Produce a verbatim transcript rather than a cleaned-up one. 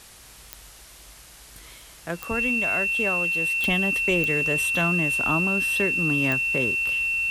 According to archaeologist Kenneth Bader, the stone is almost certainly a fake.